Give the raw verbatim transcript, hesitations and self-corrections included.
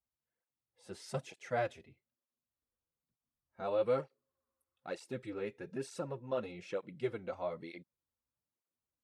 This is such a tragedy. However, I stipulate that this sum of money shall be given to Harvey